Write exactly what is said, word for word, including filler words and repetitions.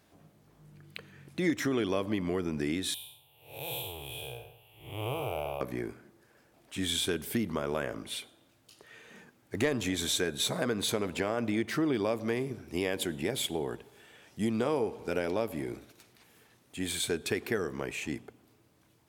Do you truly love me more than these? Love you. Jesus said, feed my lambs. Again, Jesus said, Simon, son of John, do you truly love me? He answered, yes, Lord. You know that I love you. Jesus said, take care of my sheep.